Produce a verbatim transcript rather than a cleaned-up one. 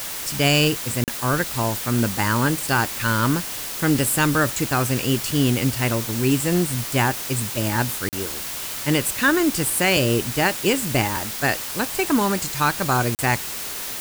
Today is an article from the balance dot com from December of two thousand eighteen entitled Reasons Debt is Bad for You. And it's common to say debt is bad, but let's take a moment to talk about exact